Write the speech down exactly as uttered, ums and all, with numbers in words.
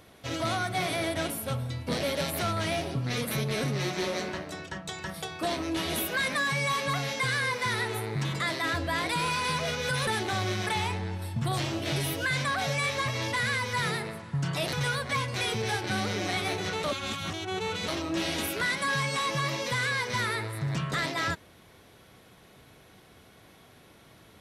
Poderoso, poderoso es el Señor mi Dios. Con mis manos levantadas alabaré tu nombre. Con mis manos levantadas en tu bendito nombre. Con mis manos levantadas alabaré.